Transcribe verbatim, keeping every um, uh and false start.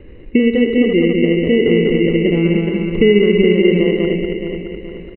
No, don't, don't do this. Don't, don't, don't, don't, don't, don't, don't, don't, don't, don't, don't,